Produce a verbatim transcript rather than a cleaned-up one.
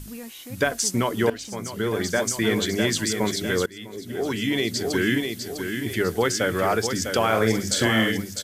That's not your responsibility. That's the engineer's responsibility. All you need to do, if you're a voiceover artist, is dial into